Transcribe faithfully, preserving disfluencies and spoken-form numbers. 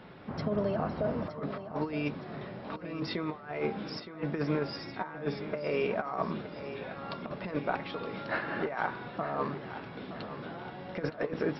Totally awesome. Totally awesome. Into my to my business as a um, a, a pimp, actually. Yeah. Um, because it's it's